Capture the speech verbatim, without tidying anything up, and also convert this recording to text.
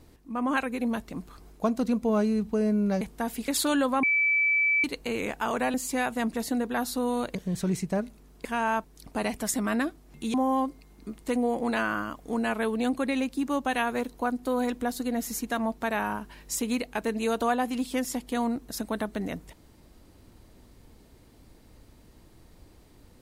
Vamos a requerir más tiempo. ¿Cuánto tiempo ahí pueden...? Está fijado. Eso lo vamos a ir eh, ahora de ampliación de plazo. Eh, ¿Solicitar? Para esta semana. Y tengo una, una reunión con el equipo para ver cuánto es el plazo que necesitamos para seguir atendiendo a todas las diligencias que aún se encuentran pendientes.